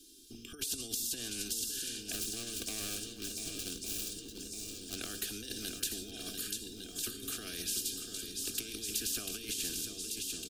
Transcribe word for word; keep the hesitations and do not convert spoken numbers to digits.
personal sins as well as our and our commitment to walk through Christ, the gateway to salvation.